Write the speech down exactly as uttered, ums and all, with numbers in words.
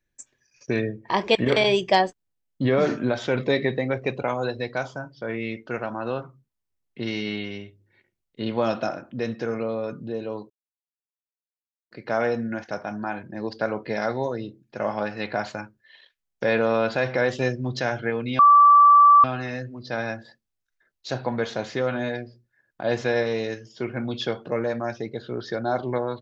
Sí. ¿A qué te Yo, dedicas? yo la suerte que tengo es que trabajo desde casa, soy programador y, y bueno, ta- dentro lo- de lo que cabe no está tan mal. Me gusta lo que hago y trabajo desde casa. Pero sabes que a veces muchas reuniones, muchas, muchas conversaciones, a veces surgen muchos problemas y hay que solucionarlos.